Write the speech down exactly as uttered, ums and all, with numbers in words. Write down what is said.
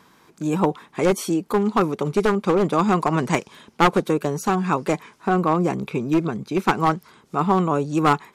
二號喺一次公開活動之中討論咗香港問題，包括最近生效嘅香港人權與民主法案。馬康奈爾話